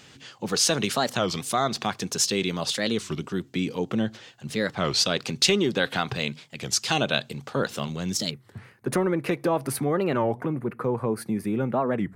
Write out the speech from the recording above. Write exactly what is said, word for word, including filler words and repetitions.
Over seventy-five thousand fans packed into Stadium Australia for the Group B opener, and Vera Pauw's side continued their campaign against Canada in Perth on Wednesday. The tournament kicked off this morning in Auckland with co-host New Zealand already